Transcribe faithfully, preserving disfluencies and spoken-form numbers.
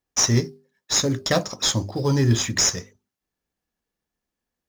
C, seuls quatre sont couronnés de succès.